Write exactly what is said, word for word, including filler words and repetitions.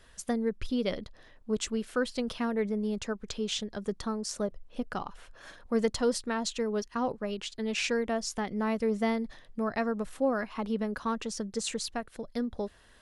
then repeated, which we first encountered in the interpretation of the tongue slip hiccough, where the toastmaster was outraged and assured us that neither then nor ever before had he been conscious of disrespectful impulse.